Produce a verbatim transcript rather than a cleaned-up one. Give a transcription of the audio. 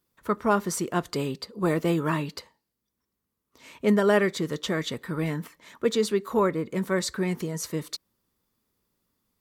For Prophecy Update, where they write, in the letter to the church at Corinth, which is recorded in First Corinthians fifteen,